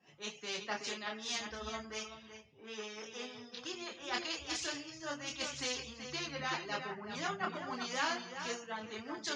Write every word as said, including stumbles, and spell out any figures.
este estacionamiento donde eh, él tiene aquel, eso lindo de que se integra la comunidad, una comunidad que durante mucho